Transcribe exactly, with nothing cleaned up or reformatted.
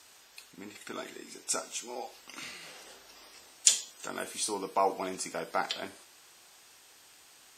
manipulate these a touch more. Don't know if you saw the bolt wanting to go back then.